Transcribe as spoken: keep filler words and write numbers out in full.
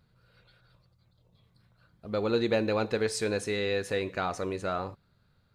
Vabbè, quello dipende quante persone sei, sei in casa, mi sa.